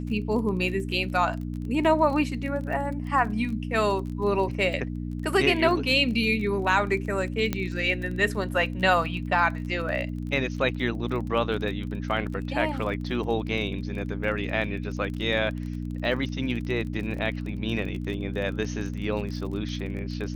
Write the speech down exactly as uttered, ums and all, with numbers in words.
people who made this game thought, you know what we should do it then? Have you kill the little kid. Because, like, yeah, in no li- game do you you allowed to kill a kid usually, and then this one's like, no, you gotta do it. And it's like your little brother that you've been trying to protect yeah. for, like, two whole games, and at the very end, you're just like, yeah, everything you did didn't actually mean anything, and that this is the only solution. It's just,